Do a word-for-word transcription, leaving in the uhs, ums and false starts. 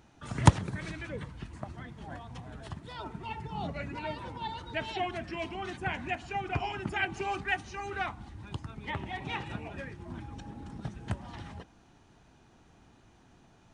Left shoulder, George, all the time. Left shoulder, all the time, George. Left shoulder. Yeah, yeah, yeah.